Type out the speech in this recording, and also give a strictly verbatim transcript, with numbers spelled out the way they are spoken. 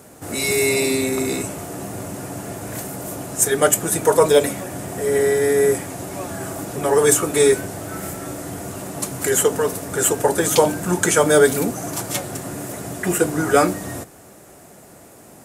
e ser el match plus importante de la N I. Eh, on a besoin que que les supporters soient plus que jamais avec nous, tous en bleu blanc.